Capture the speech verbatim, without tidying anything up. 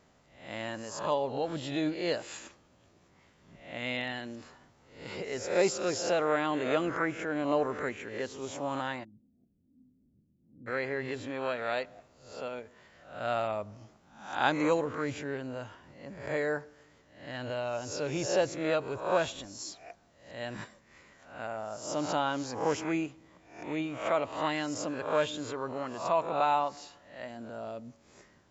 And it's called What Would You Do If? And it's basically set around a young preacher and an older preacher. Guess which one I am? Gray hair gives me away, right? So uh, I'm the older preacher in the, in the pair. And, uh, and so he sets me up with questions. And uh, sometimes, of course, we we try to plan some of the questions that we're going to talk about. And uh,